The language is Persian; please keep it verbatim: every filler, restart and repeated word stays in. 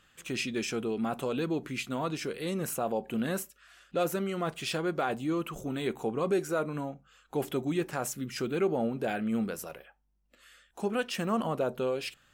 کشیده شد و مطالب و پیشنهادش رو عین ثواب دونست، لازم می اومد که شب بعدی رو تو خونه کبرا بگذرونه و گفتگوی تصویب شده رو با اون در میون بذاره. کبرا چنان عادت داشت